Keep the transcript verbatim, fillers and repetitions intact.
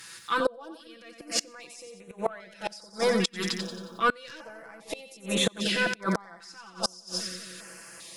On the one hand, I think she might say due to worry of household management. On the other, I fancy we shall be happier by ourselves.